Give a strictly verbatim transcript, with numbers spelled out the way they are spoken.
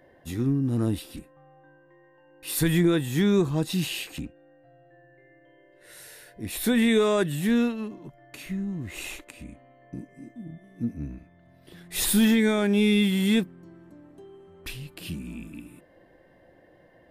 じゅうななひき、羊がじゅうはちひき、羊がじゅうきゅうひき、うん、羊がにじゅっぴき。